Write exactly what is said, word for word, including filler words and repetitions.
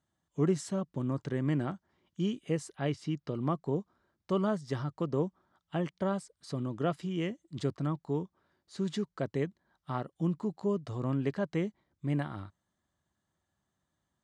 ᱳᱲᱤᱥᱥᱟ ᱯᱚᱱᱚᱛ ᱨᱮ ᱢᱮᱱᱟᱜ ᱤ ᱮᱥ ᱟᱭ ᱥᱤ ᱛᱟᱞᱢᱟ ᱠᱚ ᱛᱚᱞᱟᱥ ᱡᱟᱦᱟᱸ ᱠᱚᱫᱚ ᱟᱞᱴᱨᱟᱥᱚᱱᱚᱜᱨᱟᱯᱷᱤ ᱮ ᱡᱚᱛᱱᱟᱣ ᱠᱚ ᱥᱩᱡᱩᱠ ᱠᱟᱛᱮᱫ ᱟᱨ ᱩᱱᱠᱩ ᱠᱚ ᱫᱷᱚᱨᱚᱱ ᱞᱮᱠᱟᱛᱮ ᱢᱮᱱᱟᱜᱼᱟ ᱾